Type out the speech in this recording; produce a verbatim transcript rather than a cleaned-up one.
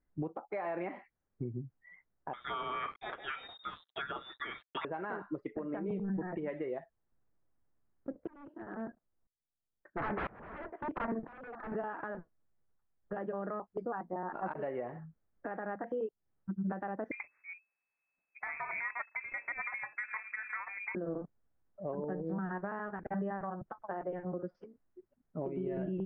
butek ya airnya. Di sana meskipun betul, ini putih aja ya. Betul. Nah, ada pantai yang agak agak jorok gitu ada. Ada ya. Rata-rata sih, rata-rata sih. Loh. Oh. Marah, kadang dia rontok, nggak ada yang ngurusin. Oh. Jadi, iya.